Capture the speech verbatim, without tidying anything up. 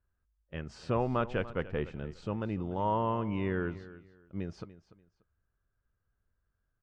and so much expectation and so many long years. I mean, so,